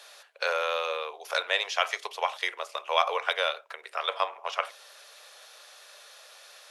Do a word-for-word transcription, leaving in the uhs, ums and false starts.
آه وفي الماني مش عارف يكتب صباح الخير مثلا، هو اول حاجه كان بيتعلمها ما هوش عارف